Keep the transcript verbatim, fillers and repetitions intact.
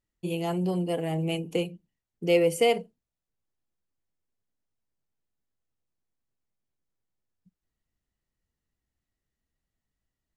llegan donde realmente debe ser.